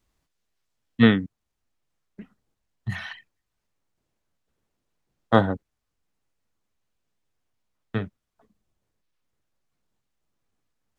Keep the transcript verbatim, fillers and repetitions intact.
Hımm. Hı hı. Hı.